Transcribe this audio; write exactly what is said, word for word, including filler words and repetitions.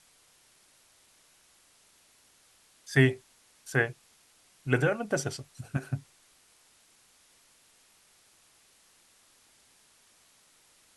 Sí, sí, literalmente es eso.